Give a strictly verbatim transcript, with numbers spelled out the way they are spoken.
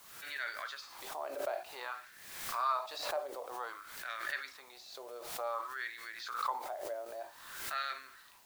You know, I just behind the back here, uh, just haven't got the room. Um, everything is sort of uh, really, really sort of compact round there. Um,